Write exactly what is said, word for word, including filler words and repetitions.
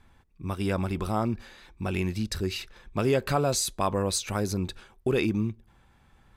Maria Malibran, Marlene Dietrich, Maria Callas, Barbara Streisand oder eben